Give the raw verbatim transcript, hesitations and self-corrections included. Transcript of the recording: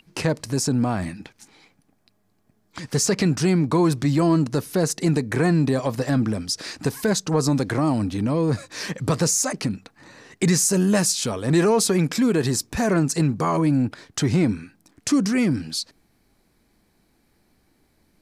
kept this in mind. The second dream goes beyond the first in the grandeur of the emblems. The first was on the ground, you know, but the second, it is celestial, and it also included his parents in bowing to him. Two dreams.